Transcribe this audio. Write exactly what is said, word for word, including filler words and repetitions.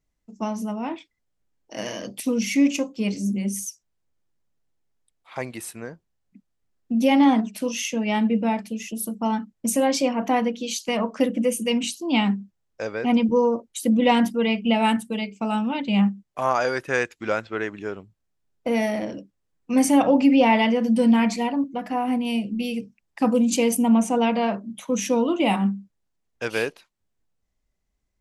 fazla var. Ee, turşuyu çok yeriz biz. Hangisini? Genel turşu yani biber turşusu falan. Mesela şey Hatay'daki işte o kır pidesi demiştin ya. Evet. Hani bu işte Bülent börek, Levent börek falan var ya. Aa, evet evet, Bülent böreği biliyorum. Ee, Mesela o gibi yerlerde ya da dönercilerde mutlaka hani bir kabın içerisinde masalarda turşu olur ya. Evet.